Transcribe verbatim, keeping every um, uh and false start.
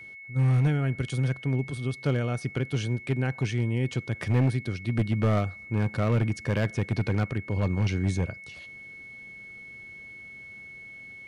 No neviem ani prečo sme sa k tomu lupusu dostali, ale asi preto, že keď na koži je niečo, tak nemusí to vždy byť iba nejaká alergická reakcia, keď to tak na prvý pohľad môže vyzerať.